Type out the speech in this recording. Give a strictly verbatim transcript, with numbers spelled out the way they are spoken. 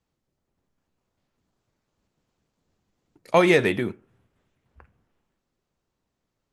Oh yeah, they do.